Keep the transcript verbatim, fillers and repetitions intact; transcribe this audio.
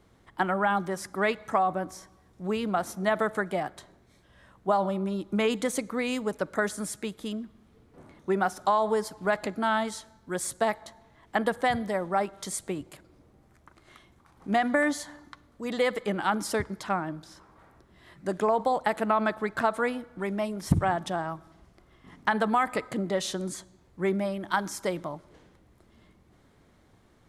And around this great province, we must never forget, while we may, may disagree with the person speaking, we must always recognize, respect, and defend their right to speak. Members, we live in uncertain times. The global economic recovery remains fragile, and the market conditions remain unstable.